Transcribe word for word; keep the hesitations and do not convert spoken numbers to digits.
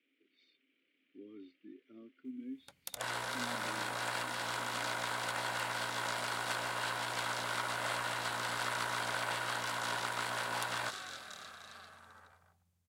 was the alchemist.